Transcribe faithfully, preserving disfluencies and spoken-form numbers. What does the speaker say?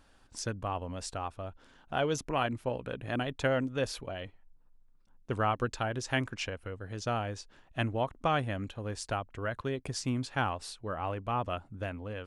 said Baba Mustafa. "I was blindfolded, and I turned this way." The robber tied his handkerchief over his eyes and walked by him till they stopped directly at Kasim's house, where Ali Baba then lived.